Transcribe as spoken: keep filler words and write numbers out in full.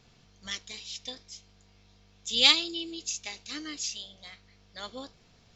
また一つ、慈愛に満ちた魂が昇っ